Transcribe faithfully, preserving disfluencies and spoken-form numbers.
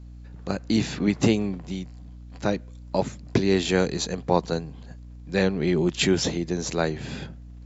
But if we think the type of pleasure is important, then we would choose Hayden's life.